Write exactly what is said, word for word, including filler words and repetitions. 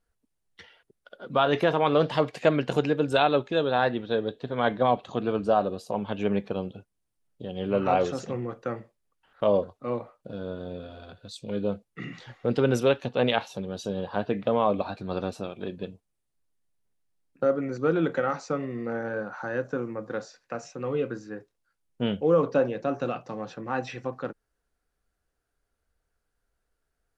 بعد كده طبعا لو انت حابب تكمل تاخد ليفلز اعلى وكده عادي، بت- بتتفق مع الجامعه وبتاخد ليفلز اعلى، بس طبعا ما حدش بيعمل الكلام ده، يعني الا ما اللي حدش عاوز اصلا يعني. مهتم. اه. اه. آه، اسمه ايه ده؟ وانت بالنسبه لك كانت اني احسن مثلا، يعني حياه الجامعه ولا حياه المدرسه ولا ايه الدنيا؟ لا بالنسبة لي اللي كان أحسن آه، حياة المدرسة بتاع الثانوية بالذات. امم. أولى وتانية، تالتة لأ طبعا عشان ما حدش يفكر